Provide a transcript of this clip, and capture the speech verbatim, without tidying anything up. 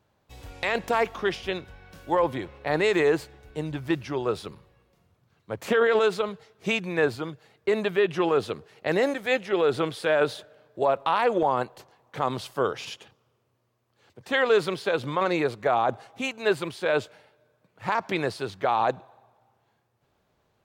anti-Christian worldview, and it is individualism. Materialism, hedonism, individualism. And individualism says, what I want comes first. Materialism says money is God. Hedonism says happiness is God.